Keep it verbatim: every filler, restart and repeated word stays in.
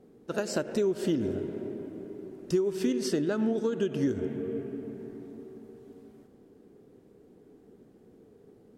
S'adresse à Théophile. Théophile, c'est l'amoureux de Dieu.